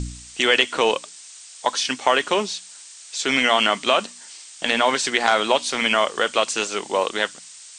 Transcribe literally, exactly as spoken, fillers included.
theoretical oxygen particles swimming around in our blood. And then obviously we have lots of them in our red blood cells as well. We have